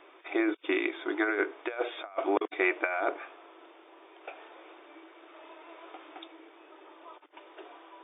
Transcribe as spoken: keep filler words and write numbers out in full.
his key. So we go to desktop, locate that.